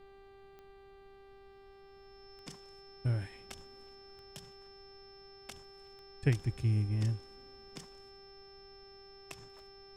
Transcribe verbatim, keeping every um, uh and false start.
All right. Take the key again.